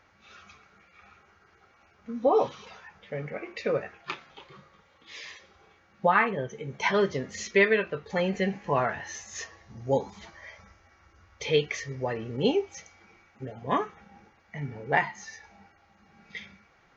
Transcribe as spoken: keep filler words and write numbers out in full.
Wolf turned right to it. Wild, intelligent spirit of the plains and forests. Wolf takes what he needs, no more and no less.